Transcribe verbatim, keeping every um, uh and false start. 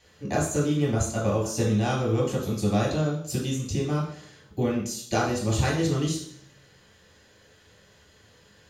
in erster Linie, machst aber auch Seminare, Workshops und so weiter zu diesem Thema. Und da dich wahrscheinlich noch nicht